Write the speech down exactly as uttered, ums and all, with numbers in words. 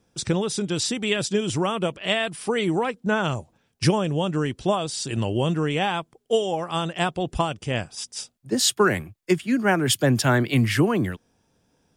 Can listen to C B S News Roundup ad-free right now. Join Wondery Plus in the Wondery app or on Apple Podcasts. This spring, if you'd rather spend time enjoying your